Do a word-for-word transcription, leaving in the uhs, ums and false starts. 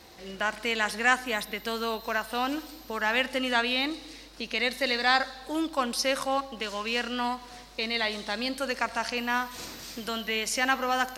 Darte las gracias de todo corazón por haber tenido a bien y querer celebrar un Consejo de Gobierno en el Ayuntamiento de Cartagena donde se han aprobado